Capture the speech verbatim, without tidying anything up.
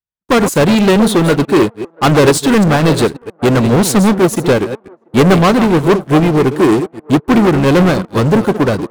சாப்பாடு சரியில்லைன்னு சொன்னதுக்கு அந்த ரெஸ்டாரண்ட் மேனேஜர் என்ன மோசமா பேசிட்டாரு. என்ன மாதிரி ஒரு ரிவ்யூவருக்கு இப்படி ஒரு நிலைமை வந்திருக்க கூடாது.